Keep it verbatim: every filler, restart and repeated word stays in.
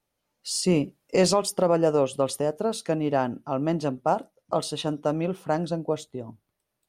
Sí, és als treballadors dels teatres que aniran, almenys en part, els seixanta mil francs en qüestió.